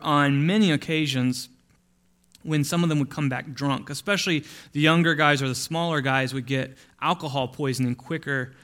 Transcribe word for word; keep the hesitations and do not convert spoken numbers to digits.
on many occasions when some of them would come back drunk, especially the younger guys or the smaller guys would get alcohol poisoning quicker